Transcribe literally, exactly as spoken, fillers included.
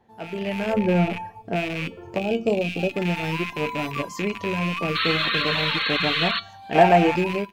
அப்படி இல்லைன்னா அந்த பால்கோவா கூட கொஞ்சம் வாங்கி போடுறாங்க, ஸ்வீட் இல்லாத பால்கோவா கொஞ்சம் வாங்கி போடுறாங்க. ஆனால் நான் எதுவுமே